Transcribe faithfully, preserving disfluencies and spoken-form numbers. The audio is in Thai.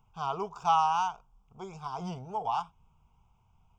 หาลูกค้าไปหาหญิงป่ะวะ